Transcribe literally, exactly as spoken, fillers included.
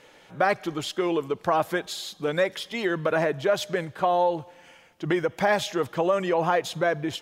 back to the School of the Prophets the next year, but I had just been called to be the pastor of Colonial Heights Baptist